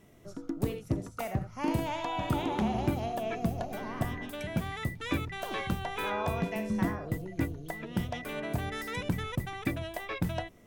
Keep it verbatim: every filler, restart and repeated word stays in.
Wits instead of hair. Oh, that's how it is.